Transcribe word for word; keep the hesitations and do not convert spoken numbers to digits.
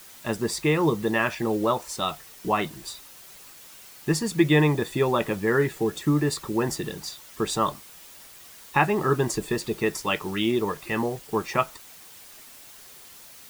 as the scale of the national wealth suck widens. This is beginning to feel like a very fortuitous coincidence for some. Having urban sophisticates like Reed or Kimmel or Chuck